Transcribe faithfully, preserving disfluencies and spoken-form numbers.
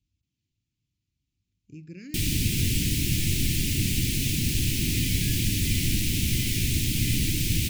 Играем.